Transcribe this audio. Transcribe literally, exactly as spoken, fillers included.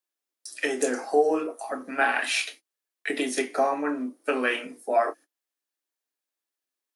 either whole or mashed. It is a common filling for